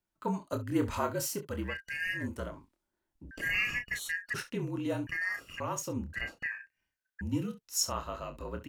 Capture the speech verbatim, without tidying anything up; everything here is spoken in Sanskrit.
अस्माकम् अग्र्यभागस्य परिवर्तनानन्तरं ग्राहकसन्तुष्टिमूल्याङ्कनं ह्रासं दृष्ट्वा निरुत्साहः भवति।